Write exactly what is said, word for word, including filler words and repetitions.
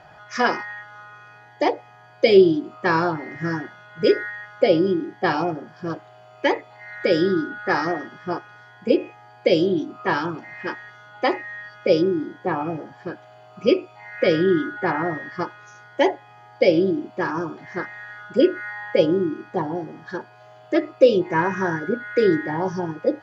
ha tất tỳ tờ ha đít tỳ tờ ha tất tỳ tờ ha đít tỳ tờ ha tất tỳ tờ ha đít tỳ tờ ha tất tỳ tờ ha đít tỳ tờ ha tất tỳ tờ ha đít tỳ tờ ha tất